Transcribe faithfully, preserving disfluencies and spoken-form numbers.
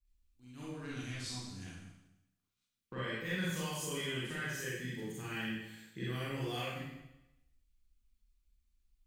we know we're going to have something happen. Right, and it's also, you know, trying to save people time. You know, I know a lot of people